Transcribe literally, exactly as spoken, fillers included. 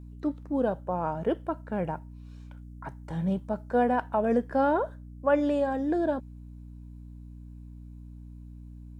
துப்புர பாரு பக்கடா. அத்தனை பக்கடா அவளுக்கா? வள்ளி அள்ளுறா.